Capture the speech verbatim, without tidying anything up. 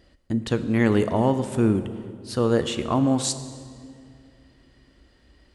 and took nearly all the food, so that she almost